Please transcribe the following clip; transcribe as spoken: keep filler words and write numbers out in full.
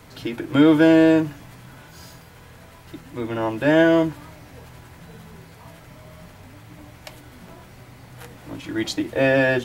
Keep it moving. Keep moving on down. Once you reach the edge,